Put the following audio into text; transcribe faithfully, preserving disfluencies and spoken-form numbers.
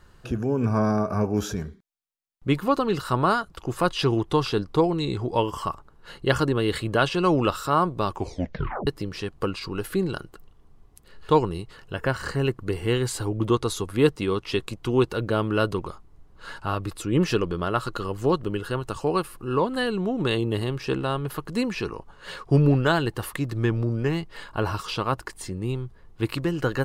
כיוון הרוסים. בעקבות המלחמה, תקופת שירותו של טורני הוארכה. יחד עם היחידה שלו הוא לחם בכוחות הסובייטים שפלשו לפינלנד. טורני לקח חלק בהרס האוגדות הסובייטיות שכיתרו את אגם לדוגה. הביצועים שלו במהלך הקרבות במלחמת החורף לא נעלמו מעיניהם של המפקדים שלו. הוא מונה לתפקיד ממונה על הכשרת קצינים וקיבל דרגת